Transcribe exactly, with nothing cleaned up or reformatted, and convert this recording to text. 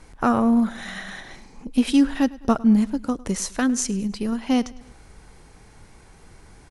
Oh, if you had but never got this fancy into your head.